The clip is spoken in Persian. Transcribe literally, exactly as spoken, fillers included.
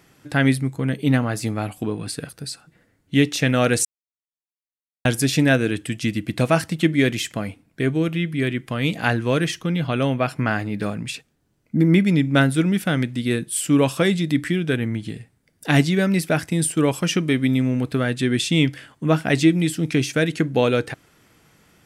تمیز میکنه، اینم از این ور خوبه واسه اقتصاد. یه چنار ارزشی نداره تو جی دی پی تا وقتی که بیاریش پایین، ببری بیاری پایین، الوارش کنی، حالا اون وقت معنی دار میشه. میبینید منظور میفهمید دیگه، سوراخ‌های جی دی پی رو داره میگه. عجیبم نیست وقتی این سوراخ‌هاشو ببینیم و متوجه بشیم، اون وقت عجیب نیست اون کشوری که بالاتر